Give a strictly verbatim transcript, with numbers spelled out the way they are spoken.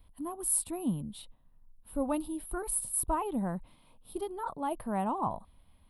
and that was strange, for when he first spied her, he did not like her at all.